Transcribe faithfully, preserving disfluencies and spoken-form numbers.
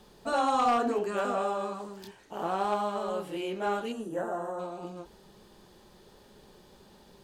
bonne au cœur, Ave Maria.